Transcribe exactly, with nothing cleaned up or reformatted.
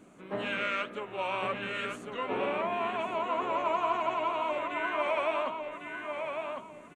Нет вам изгнания.